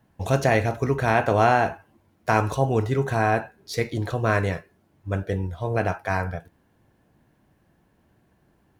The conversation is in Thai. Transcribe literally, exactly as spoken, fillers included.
ผมเข้าใจครับคุณลูกค้าแต่ว่าตามข้อมูลที่ลูกค้าเช็กอินเข้ามาเนี่ยมันเป็นห้องระดับกลางแบบ